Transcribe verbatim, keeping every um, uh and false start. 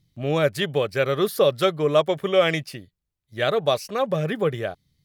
ମୁଁ ଆଜି ବଜାରରୁ ସଜ ଗୋଲାପ ଫୁଲ ଆଣିଚି । ୟା'ର ବାସ୍ନା ଭାରି ବଢ଼ିଆ ।